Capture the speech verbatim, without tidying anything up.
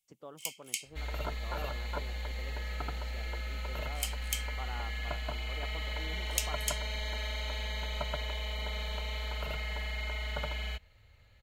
si todos los componentes de una computadora van a tener inteligencia artificial integrada para, para esta mejoría. Porque un ejemplo fácil.